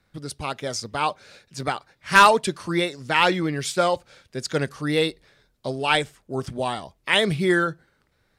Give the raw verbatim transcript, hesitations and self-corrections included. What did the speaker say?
what this podcast is about. It's about how to create value in yourself that's going to create a life worthwhile. I am here